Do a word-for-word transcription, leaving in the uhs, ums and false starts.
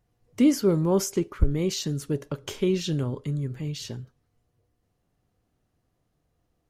These were mostly cremations with occasional inhumation.